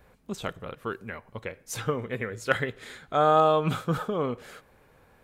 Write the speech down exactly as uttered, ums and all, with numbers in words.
Let's talk about it for no. Okay. So anyway, sorry. Um,